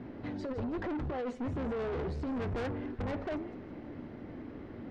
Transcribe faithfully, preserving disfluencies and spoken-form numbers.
so that you can place, this is a C nipper, when I place